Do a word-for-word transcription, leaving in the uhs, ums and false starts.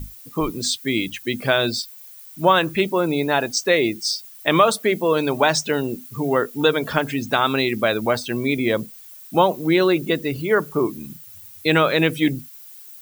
Putin's speech because, one, people in the United States and most people in the Western who are, live in countries dominated by the Western media won't really get to hear Putin. You know, and if you